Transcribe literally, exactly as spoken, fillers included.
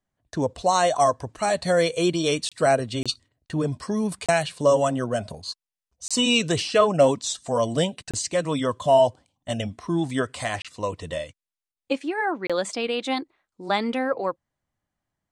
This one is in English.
to apply our proprietary eighty-eight strategies to improve cash flow on your rentals. See the show notes for a link to schedule your call and improve your cash flow today. If you're a real estate agent, lender, or